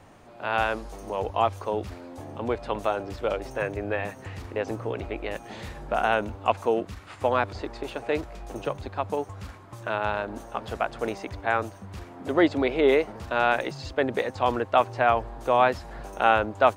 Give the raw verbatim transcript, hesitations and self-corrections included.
Um, well, I've caught, I'm with Tom Burns as well, he's standing there, and he hasn't caught anything yet. But um, I've caught five or six fish, I think, and dropped a couple, um, up to about twenty-six pounds. The reason we're here uh, is to spend a bit of time with the dovetail guys. Um, dovetail